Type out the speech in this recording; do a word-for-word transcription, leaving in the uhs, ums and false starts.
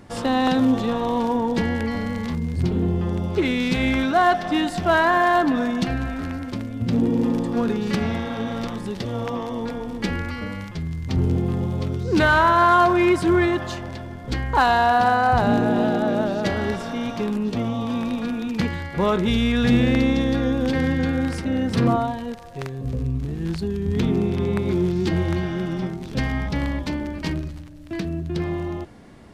Sam Jones, he left his family twenty years ago. Now he's rich as he can be, but he lives his life in misery.